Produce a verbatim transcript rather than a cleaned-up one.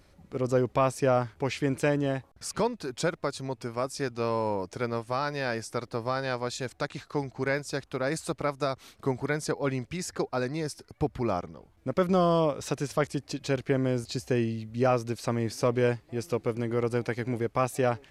rodzaju pasja, poświęcenie. Skąd czerpać motywację do trenowania i startowania właśnie w takich konkurencjach, która jest co prawda konkurencją olimpijską, ale nie jest popularną? Na pewno satysfakcję czerpiemy z czystej jazdy w samej w sobie. Jest to pewnego rodzaju, tak jak mówię, pasja.